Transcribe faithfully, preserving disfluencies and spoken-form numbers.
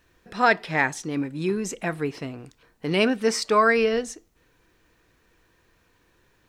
Podcast name of Use Everything. The name of this story is